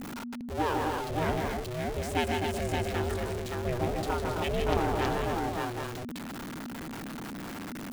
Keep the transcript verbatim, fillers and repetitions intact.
We won't talk anymore about that.